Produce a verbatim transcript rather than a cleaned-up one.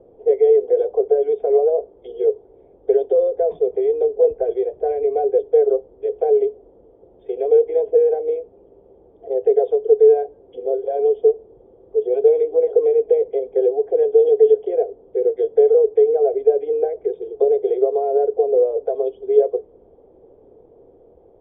que hay entre la escolta de Luis Salvador y yo. Pero en todo caso, teniendo en cuenta el bienestar animal del perro, de Stanley, si no me lo quieren ceder a mí, en este caso en propiedad, y no le dan uso, pues yo no tengo ningún inconveniente en que le busquen el dueño que ellos quieran, pero que el perro tenga la vida digna que se supone que le íbamos a dar cuando lo adoptamos en su día, pues